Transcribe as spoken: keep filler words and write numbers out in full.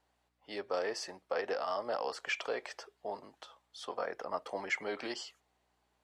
Hierbei sind beide Arme ausgestreckt und, soweit anatomisch möglich,